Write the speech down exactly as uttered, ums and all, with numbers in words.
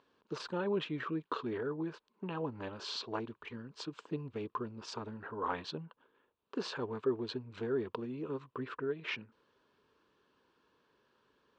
The sky was usually clear, with now and then a slight appearance of thin vapor in the southern horizon. This, however, was invariably of brief duration.